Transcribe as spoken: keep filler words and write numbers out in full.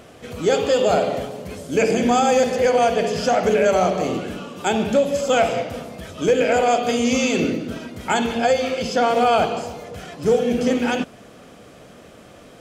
يقظة لحماية إرادة الشعب العراقي أن تفصح للعراقيين عن أي إشارات يمكن أن